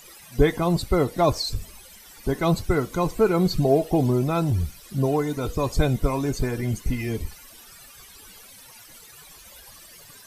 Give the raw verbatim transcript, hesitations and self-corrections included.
Det kan spøkas. Det kan spøkas for de små kommunene nå i disse sentraliseringstider.